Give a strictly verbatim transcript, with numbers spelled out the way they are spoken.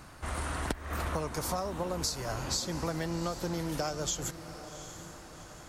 Pel que fa al valencià, simplement no tenim dades suficients.